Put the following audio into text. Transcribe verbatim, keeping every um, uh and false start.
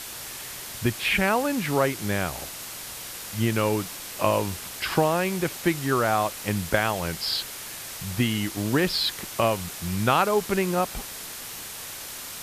The challenge right now, you know, of trying to figure out and balance the risk of not opening up